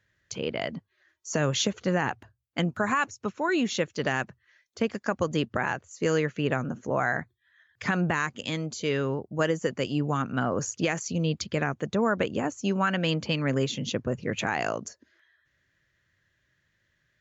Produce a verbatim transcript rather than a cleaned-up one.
So shift it up. And perhaps before you shift it up, take a couple deep breaths, feel your feet on the floor, come back into what is it that you want most. Yes, you need to get out the door, but yes, you want to maintain relationship with your child.